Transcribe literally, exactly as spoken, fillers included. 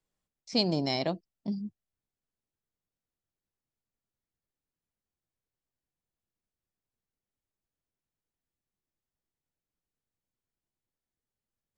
sin dinero. Ujú.